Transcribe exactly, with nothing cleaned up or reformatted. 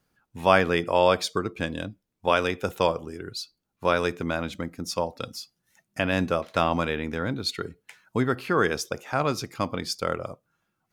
violate all expert opinion, violate the thought leaders, violate the management consultants, and end up dominating their industry. We were curious, like, how does a company start up?